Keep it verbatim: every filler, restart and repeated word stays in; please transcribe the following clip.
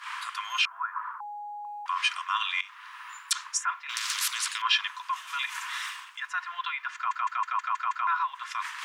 אתה ממש רואה. פעם שאמר לי, שמתי לי לפני זה כמה שנים, כל פעם הוא אומר לי, יצאתי מאותו, היא דפקה, ככה הוא דפק.